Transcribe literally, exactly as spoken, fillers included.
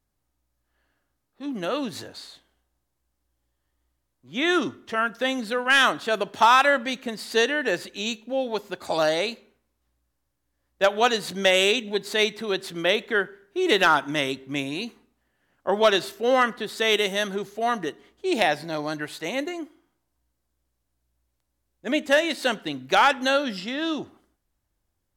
Who knows this? You turn things around. Shall the potter be considered as equal with the clay? That what is made would say to its maker, he did not make me. Or what is formed to say to him who formed it, he has no understanding. Let me tell you something. God knows you.